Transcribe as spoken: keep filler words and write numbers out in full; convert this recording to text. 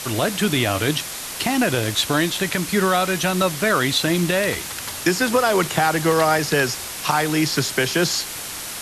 led to the outage, Canada experienced a computer outage on the very same day. This is what I would categorize as highly suspicious.